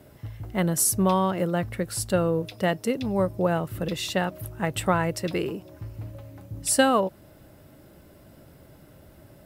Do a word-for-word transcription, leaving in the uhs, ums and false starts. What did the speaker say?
and a small electric stove that didn't work well for the chef I tried to be. So,